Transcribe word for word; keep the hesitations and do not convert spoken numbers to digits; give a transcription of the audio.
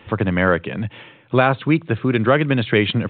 African American. Last week, the Food and Drug Administration